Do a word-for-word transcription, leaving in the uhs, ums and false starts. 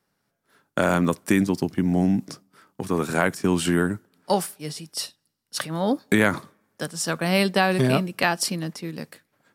Um, dat tintelt op je mond. Of dat ruikt heel zuur. Of je ziet schimmel. Ja. Dat is ook een hele duidelijke ja. indicatie natuurlijk.